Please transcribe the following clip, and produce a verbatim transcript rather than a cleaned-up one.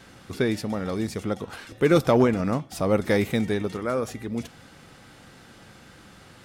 Ustedes dicen, bueno, la audiencia flaco. Pero está bueno, ¿no? Saber que hay gente del otro lado, así que mucho...